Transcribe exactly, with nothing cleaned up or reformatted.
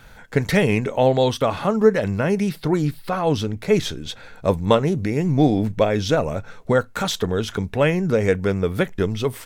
contained almost one hundred ninety-three thousand cases of money being moved by Zelle where customers complained they had been the victims of